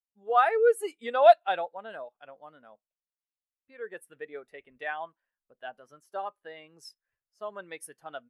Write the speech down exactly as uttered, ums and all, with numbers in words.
Why was he... You know what? I don't want to know. I don't want to know. Peter gets the video taken down, but that doesn't stop things. Someone makes a ton of